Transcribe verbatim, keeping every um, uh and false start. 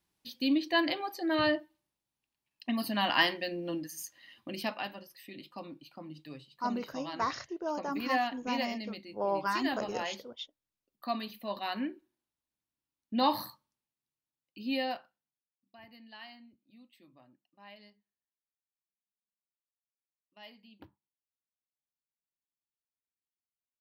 die mich dann emotional, emotional einbinden und das Und ich habe einfach das Gefühl, ich komme ich komm nicht durch. Ich komme nicht voran. Ich komm weder, weder in den Medizinerbereich komme ich voran, noch hier bei den Laien-YouTubern, weil, weil die